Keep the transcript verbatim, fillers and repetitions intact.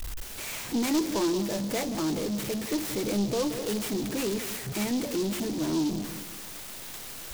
Many forms of debt bondage existed in both ancient Greece and ancient Rome.